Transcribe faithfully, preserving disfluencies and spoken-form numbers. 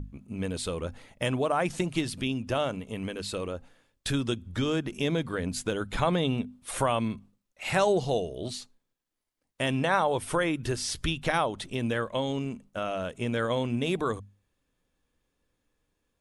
Minnesota, and what I think is being done in Minnesota to the good immigrants that are coming from hellholes and now afraid to speak out in their own uh, in their own neighborhood.